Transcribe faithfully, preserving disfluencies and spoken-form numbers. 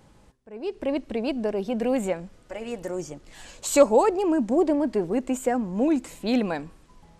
Привіт, привіт, привіт, дорогі друзі! Привіт, друзі! Сьогодні ми будемо дивитися мультфільми.